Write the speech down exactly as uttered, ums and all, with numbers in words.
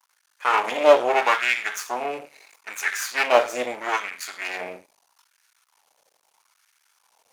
Herr Wiener wurde dagegen gezwungen, ins Exil nach Siebenbürgen zu gehen.